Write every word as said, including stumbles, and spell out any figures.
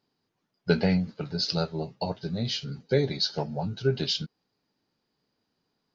The name for this level of ordination varies from one tradition to another.